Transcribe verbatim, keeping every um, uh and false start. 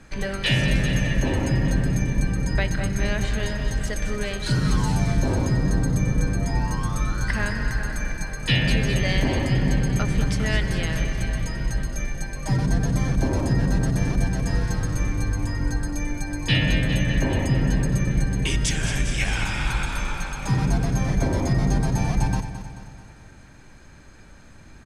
closed by commercial separation. Come to the land of Eternia.